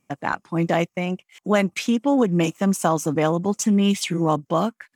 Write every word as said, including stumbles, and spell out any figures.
at that point, I think. When people would make themselves available to me through a book